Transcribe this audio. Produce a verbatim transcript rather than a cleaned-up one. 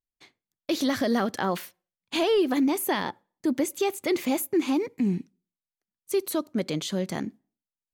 Ich lache laut auf. »Hey, Vanessa, du bist jetzt in festen Händen.« Sie zuckt mit den Schultern.